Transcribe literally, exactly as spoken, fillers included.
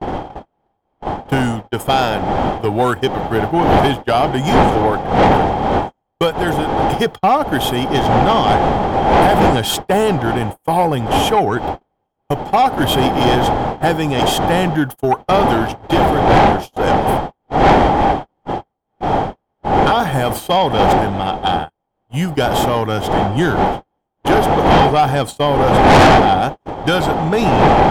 to define the word hypocritical. It was his job to use the word hypocritical. But there's a hypocrisy is not having a standard and falling short. Hypocrisy is having a standard for others different than yourself. I have sawdust in my eye. You've got sawdust in yours. Just because I have sawdust in my eye doesn't mean